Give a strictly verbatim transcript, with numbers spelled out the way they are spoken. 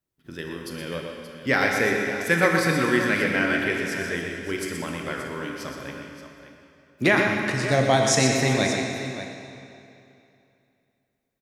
'Cause they ruin something, I go yeah, I say seventy-five percent of the reason I get mad at my kids is 'cause they wasted money by ruining something. Yeah, 'cause you gotta buy the same thing, like